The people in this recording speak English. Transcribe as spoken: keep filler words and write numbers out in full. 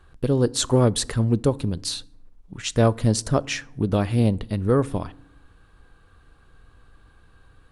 Better let scribes come with documents, which thou canst touch with thy hand and verify.